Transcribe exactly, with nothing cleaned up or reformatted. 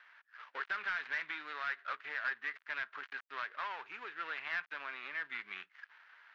Or sometimes maybe we're like, okay, our dick's going to push us to like, oh, he was really handsome when he interviewed me.